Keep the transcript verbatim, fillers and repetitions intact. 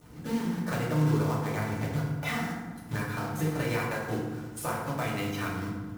คราวนี้ต้องดูแล้วว่าภรรยาเป็นไงบ้างนะครับซึ่งภรรยาจะถูกใส่เข้าไปในชั้น